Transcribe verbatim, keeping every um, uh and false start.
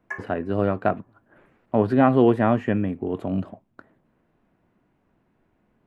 才之后要干嘛？我是跟他说我想要选美国总统。